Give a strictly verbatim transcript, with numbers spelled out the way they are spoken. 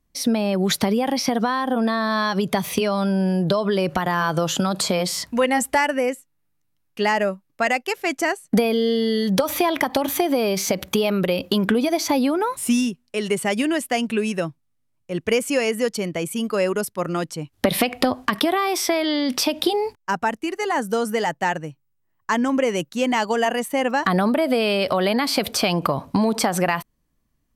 Me gustaría reservar una habitación doble para dos noches. Buenas tardes. Claro. ¿Para qué fechas? Del doce al catorce de septiembre. ¿Incluye desayuno? Sí, el desayuno está incluido. El precio es de ochenta y cinco euros por noche. Perfecto. ¿A qué hora es el check-in? A partir de las dos de la tarde. ¿A nombre de quién hago la reserva? A nombre de Olena Shevchenko. Muchas gracias.